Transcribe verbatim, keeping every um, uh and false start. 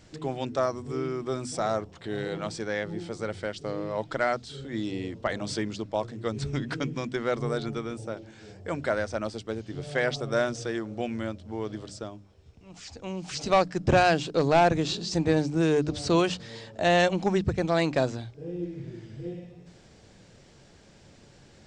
Com vontade de dançar, porque a nossa ideia é vir fazer a festa ao Crato e, pá, e não saímos do palco enquanto, enquanto não tiver toda a gente a dançar. É um bocado essa a nossa expectativa, festa, dança e um bom momento, boa diversão. Um festival que traz largas centenas de, de pessoas, uh, um convite para quem está lá em casa.